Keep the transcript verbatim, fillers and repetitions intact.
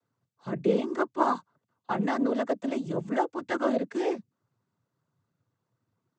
அடேங்கப்பா, அண்ணா நூலகத்துல எவ்வளவு புத்தகம் இருக்கு.